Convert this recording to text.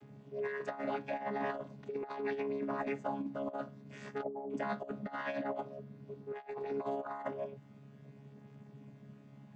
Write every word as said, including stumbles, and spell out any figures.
น่าจะโดนแกแล้วที่บ้านมันยังมีหมาอีกสองตัวเราคงจะอดได้แล้วแม่เป็นเบาหวาน